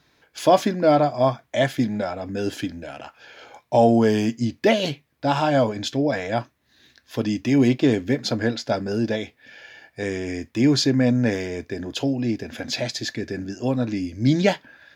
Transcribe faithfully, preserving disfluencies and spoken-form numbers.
For filmnørder og af filmnørder med filmnørder. Og øh, i dag, der har jeg jo en stor ære, fordi det er jo ikke hvem som helst, der er med i dag. Øh, det er jo simpelthen øh, den utrolige, den fantastiske, den vidunderlige Minja,